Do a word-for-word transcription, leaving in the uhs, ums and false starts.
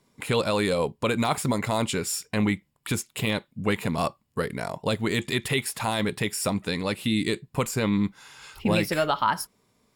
kill Elio, but it knocks him unconscious, and we just can't wake him up right now. Like, it, it takes time. It takes something. Like, he, it puts him... He like, needs to go to the hospital.